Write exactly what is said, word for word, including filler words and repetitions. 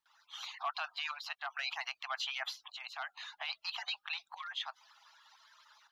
অর্থাৎ যে ওয়েবসাইটটা আমরা এখানে দেখতে পাচ্ছি অ্যাপস জেসার, এখানে ক্লিক করার সাথে